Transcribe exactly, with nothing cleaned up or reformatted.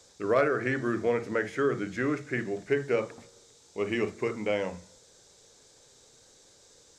The writer of Hebrews wanted to make sure the Jewish people picked up what he was putting down.